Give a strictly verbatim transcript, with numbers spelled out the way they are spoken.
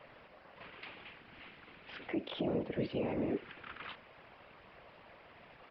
С какими друзьями?